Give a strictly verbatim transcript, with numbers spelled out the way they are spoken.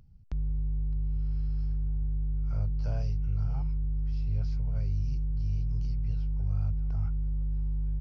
Отдай нам все свои деньги бесплатно.